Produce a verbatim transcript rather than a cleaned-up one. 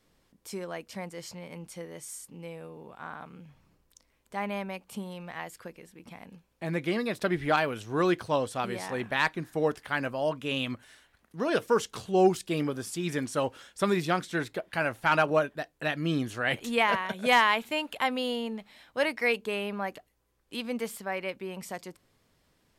to like transition it into this new um, dynamic team as quick as we can. And the game against W P I was really close, obviously, yeah. back and forth kind of all game. Really the first close game of the season. So some of these youngsters kind of found out what that, that means, right? Yeah, yeah. I think, I mean, what a great game. Like, even despite it being such a